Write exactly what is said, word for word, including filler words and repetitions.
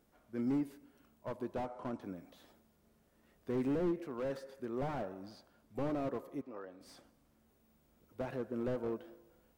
the myth of the Dark Continent. They lay to rest the lies born out of ignorance that have been leveled